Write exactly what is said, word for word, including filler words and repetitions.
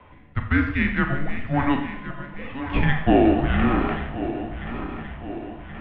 The best game ever, we going up kickball, yeah.